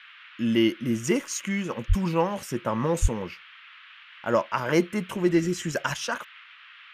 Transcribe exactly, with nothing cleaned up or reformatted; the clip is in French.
Les les excuses en tout genre, c'est un mensonge. Alors arrêtez de trouver des excuses à chaque